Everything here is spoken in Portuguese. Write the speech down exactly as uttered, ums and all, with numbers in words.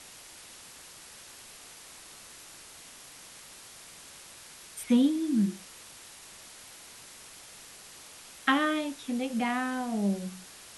Sim. Ai, que legal.